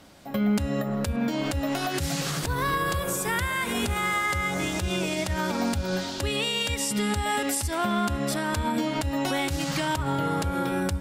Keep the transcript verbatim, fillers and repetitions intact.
Once I had it all, we stood so tall. When you're gone,